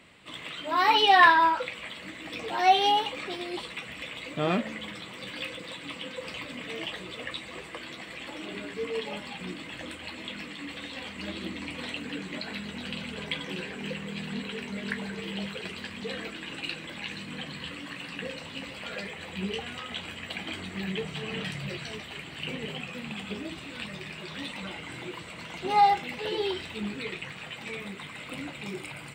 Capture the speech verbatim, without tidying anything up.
Why? Why? Huh? Yeah, please.